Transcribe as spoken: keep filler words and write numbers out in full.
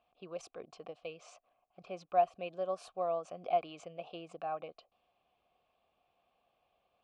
he whispered to the face, and his breath made little swirls and eddies in the haze about it.